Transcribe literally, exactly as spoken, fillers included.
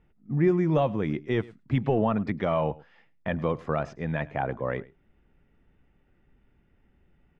really lovely if people wanted to go and vote for us in that category.